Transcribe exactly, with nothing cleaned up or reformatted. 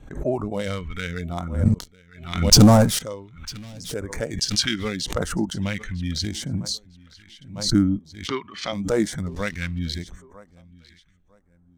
all the way over there in Ireland. Tonight's show is dedicated to two very special Jamaican musicians who built the foundation of reggae music